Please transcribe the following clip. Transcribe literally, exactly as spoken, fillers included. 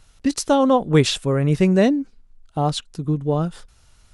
"Didst thou not wish for anything then?" asked the good wife.